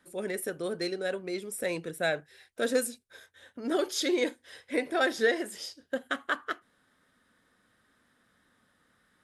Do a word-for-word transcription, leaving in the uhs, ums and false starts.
O fornecedor dele não era o mesmo sempre, sabe. Então, às vezes, não tinha. Então, às vezes